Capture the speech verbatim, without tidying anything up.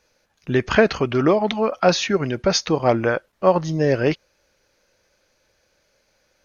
Les prêtres de l'ordre assurent une pastorale ordinaire et